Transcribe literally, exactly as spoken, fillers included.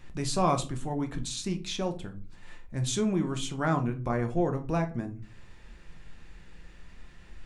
They saw us before we could seek shelter, and soon we were surrounded by a horde of black men.